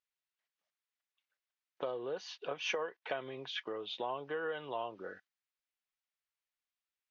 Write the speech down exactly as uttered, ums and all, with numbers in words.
The list of shortcomings grows longer and longer.